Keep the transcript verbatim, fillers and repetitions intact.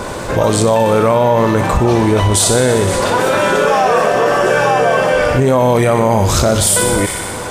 با زائران کوی حسین می آیم آخر سوی